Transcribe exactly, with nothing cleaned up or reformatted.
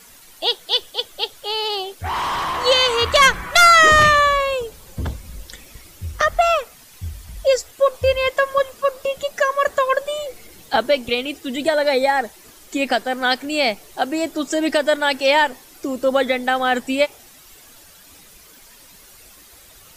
ये है क्या? नहीं! अबे इस पुट्टी ने तो मुझ पुट्टी की कमर तोड़ दी। अबे ग्रैनी तुझे क्या लगा यार कि ये खतरनाक नहीं है? अबे ये तुझसे भी खतरनाक है यार, तू तो बस डंडा मारती है।